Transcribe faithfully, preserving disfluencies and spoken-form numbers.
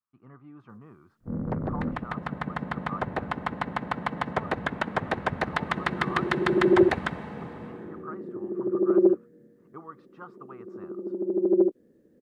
The interviews or news, call the shots and listen to podcasts. Your price tool from Progressive. It works just the way it sounds.